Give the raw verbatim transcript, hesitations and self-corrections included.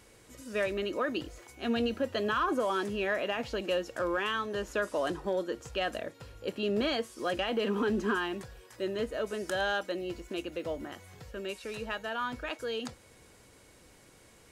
very many Orbeez. And when you put the nozzle on here, it actually goes around this circle and holds it together. If you miss, like I did one time, then this opens up and you just make a big old mess. So make sure you have that on correctly.